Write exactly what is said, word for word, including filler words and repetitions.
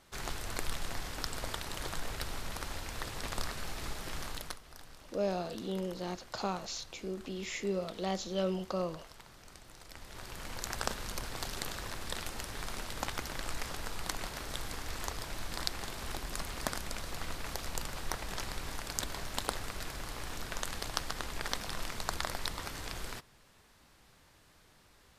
Well, in that case, to be sure, let them go.